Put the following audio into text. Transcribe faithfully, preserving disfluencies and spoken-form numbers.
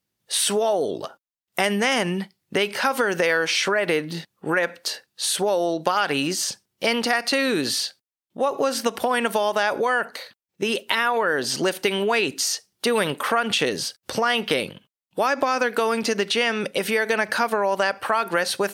swole. And then they cover their shredded, ripped, swole bodies in tattoos. What was the point of all that work? The hours lifting weights, doing crunches, planking. Why bother going to the gym if you're going to cover all that progress with